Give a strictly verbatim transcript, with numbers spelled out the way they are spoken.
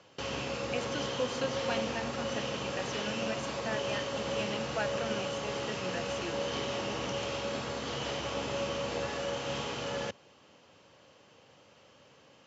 Estos cursos cuentan con certificación universitaria y tienen cuatro meses de duración.